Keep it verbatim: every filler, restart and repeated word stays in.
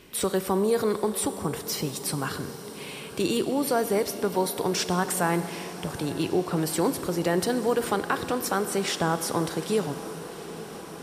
zu reformieren und zukunftsfähig zu machen. Die E U soll selbstbewusst und stark sein, doch die E U-Kommissionspräsidentin wurde von achtundzwanzig Staats- und Regierungen